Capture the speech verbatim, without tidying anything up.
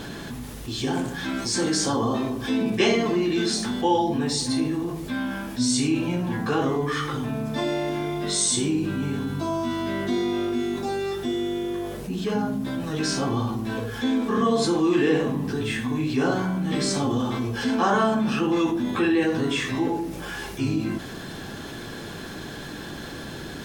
Я зарисовал белый лист полностью синим горошком, синим. Я нарисовал розовую ленточку, я нарисовал оранжевую клеточку и